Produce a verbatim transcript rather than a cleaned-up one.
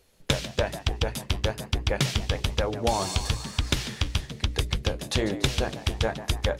One, two,